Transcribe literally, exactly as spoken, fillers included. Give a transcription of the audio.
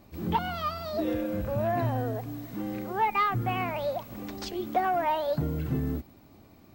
Hey! Ooh, we're not very. She's going.